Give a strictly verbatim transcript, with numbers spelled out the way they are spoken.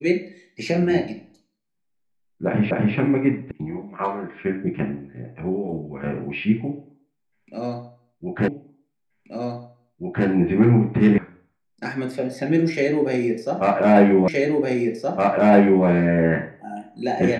بنت هشام ماجد. لا هش- هشام ماجد يوم عمل الفيلم كان هو و- وشيكو، اه. وكان اه. وكان زميلهم التاني. احمد ف... سمير وشهير وبهير صح؟ آه ايوه. شهير وبهير صح؟ آه ايوه. آه. لا هي